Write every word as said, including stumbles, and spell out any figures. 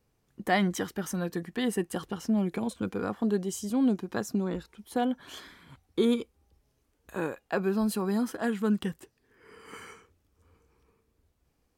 t'as une tierce personne à t'occuper, et cette tierce personne, en l'occurrence, ne peut pas prendre de décision, ne peut pas se nourrir toute seule, et euh, a besoin de surveillance H vingt-quatre.